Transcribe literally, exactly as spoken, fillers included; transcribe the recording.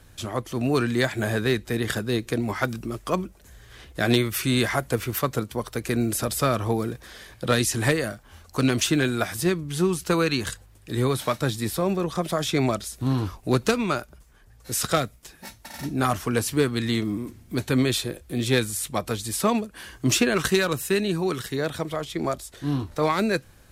نحط الامور اللي احنا هذا التاريخ هذا كان محدد من قبل، يعني في حتى في فتره وقتها كان صرصار هو رئيس الهيئه، كنا مشينا للاحزاب بزوز تواريخ اللي هو سبعطاش ديسمبر وخمسة وعشرين مارس، مم. وتم اسقاط، نعرفوا الاسباب اللي ما تمش انجاز سبعطاش ديسمبر، مشينا للخيار الثاني هو الخيار خمسة وعشرين مارس. تو عندنا